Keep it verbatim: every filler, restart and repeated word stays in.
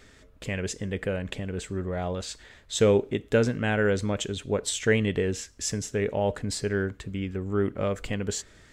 Cannabis indica and Cannabis ruderalis. So it doesn't matter as much as what strain it is, since they all consider to be the root of Cannabis